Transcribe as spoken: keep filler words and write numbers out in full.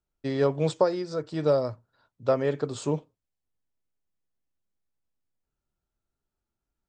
e alguns países aqui da, da América do Sul.